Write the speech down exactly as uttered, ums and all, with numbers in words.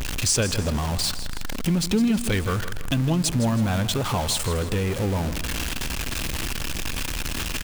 He said to the mouse, "You must do me a favor and once more manage the house for a day alone."